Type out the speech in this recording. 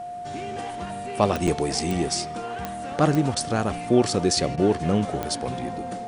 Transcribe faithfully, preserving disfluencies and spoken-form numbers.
Falaria poesias para lhe mostrar a força desse amor não correspondido.